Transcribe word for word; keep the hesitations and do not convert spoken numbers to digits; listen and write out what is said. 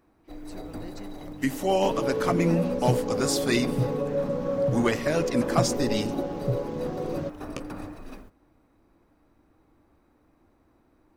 Before the coming of this faith, we were held in custody